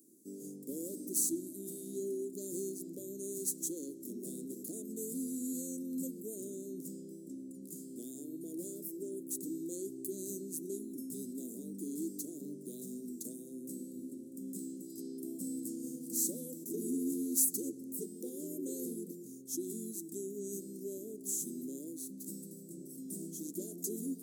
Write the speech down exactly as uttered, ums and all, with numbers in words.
But the C E O got his bonus check and ran the company in the ground. Now my wife works to make ends meet in the honky-tonk downtown. So please tip the barmaid, she's doing what she must. She's got to